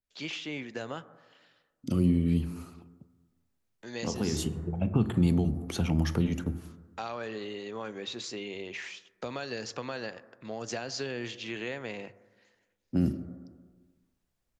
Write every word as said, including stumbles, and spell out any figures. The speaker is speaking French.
quiché évidemment. Oui, oui, oui. Mais Bon, c'est. après, il y a aussi la coque, mais bon, ça, j'en mange pas du tout. Ah ouais, les- ouais, mais ça, c'est c'est pas mal, c'est pas mal mondial, ça, je dirais, mais Hmm.